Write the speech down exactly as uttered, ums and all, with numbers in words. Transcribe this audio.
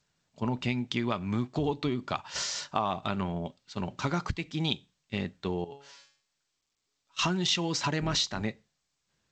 この研究は無効というか、ああのその科学的に、えー、と反証されましたね